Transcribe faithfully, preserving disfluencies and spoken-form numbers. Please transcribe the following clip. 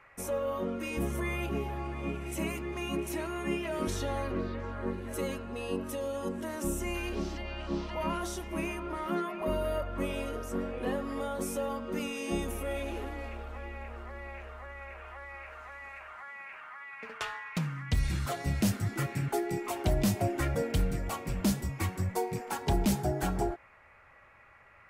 So be free, take me to the ocean, take me to the sea, wash away my worries, let my soul be free.